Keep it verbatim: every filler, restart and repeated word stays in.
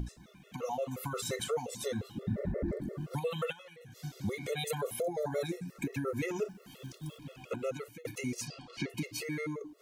But all the first six rolls, too. Rule number nine. We've been number four already. Get to review it. Another fifties. fifty-two.